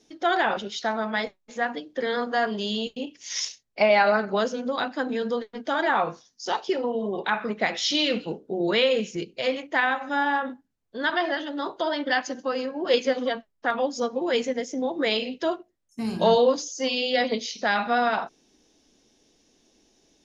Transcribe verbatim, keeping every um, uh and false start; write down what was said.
litoral, a gente estava mais adentrando ali é, Alagoas indo a caminho do litoral. Só que o aplicativo, o Waze, ele estava... Na verdade, eu não estou lembrada se foi o Waze, a gente já estava usando o Waze nesse momento, Sim. ou se a gente estava